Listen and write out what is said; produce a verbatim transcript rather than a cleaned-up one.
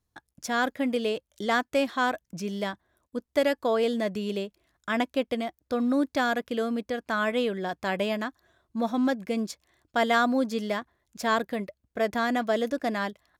ഝാർഖണ്ഡിലെ ലാത്തേഹാർ ജില്ല ഉത്തര കോയൽ നദിയിലെ അണക്കെട്ടിന് തൊണ്ണൂറ്റാറ് കിലോമീറ്റർ താഴെയുള്ള തടയണ, മൊഹമ്മദ്ഗഞ്ച്, പലാമു ജില്ല, ഝാർഖണ്ഡ് പ്രധാന വലതു കനാൽ